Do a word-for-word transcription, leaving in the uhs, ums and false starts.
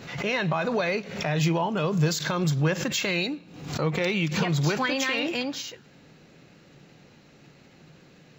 And by the way, as you all know, this comes with a chain. Okay, it comes yep, with the chain. twenty-nine inch.